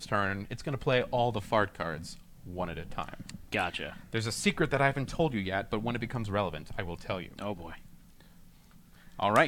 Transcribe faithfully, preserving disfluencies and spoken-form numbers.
turn, it's going to play all the fart cards one at a time. Gotcha. There's a secret that I haven't told you yet, but when it becomes relevant, I will tell you. Oh, boy. All right.